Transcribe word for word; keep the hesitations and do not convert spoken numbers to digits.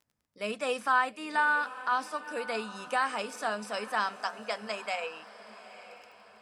你哋快啲啦，阿叔佢哋而家喺上水站等緊你哋